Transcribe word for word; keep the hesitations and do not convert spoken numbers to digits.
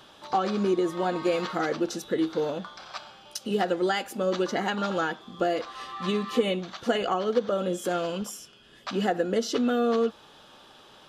all you need is one game card, which is pretty cool. You have the relax mode, which I haven't unlocked, but you can play all of the bonus zones. You have the mission mode.